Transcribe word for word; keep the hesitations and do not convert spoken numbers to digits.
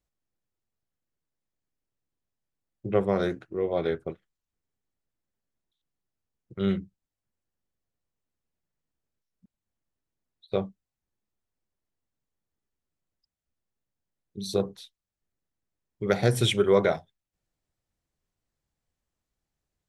برافو عليك، برافو عليك والله. امم. صح. بالظبط. ما بحسش بالوجع.